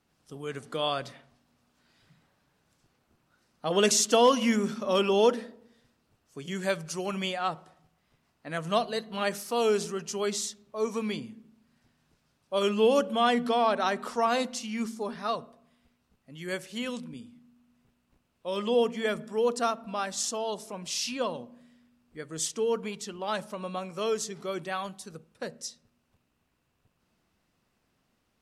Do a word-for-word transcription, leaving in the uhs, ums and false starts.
The word of God. I will extol you, O Lord, for you have drawn me up, and have not let my foes rejoice over me. O Lord my God, I cried to you for help, and you have healed me. O Lord, you have brought up my soul from Sheol. You have restored me to life from among those who go down to the pit.